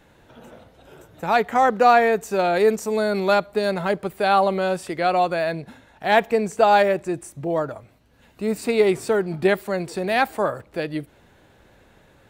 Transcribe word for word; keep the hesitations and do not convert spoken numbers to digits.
The high-carb diets, uh, insulin, leptin, hypothalamus, you got all that. And Atkins diet, it's boredom. Do you see a certain difference in effort that you've